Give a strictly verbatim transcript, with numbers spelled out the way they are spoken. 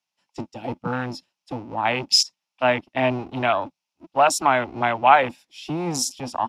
to diapers, to wipes, like and, you know, bless my my wife, she's just a